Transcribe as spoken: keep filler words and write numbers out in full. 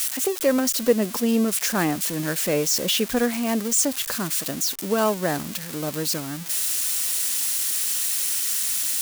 I think there must have been a gleam of triumph in her face as she put her hand with such confidence well round her lover's arm.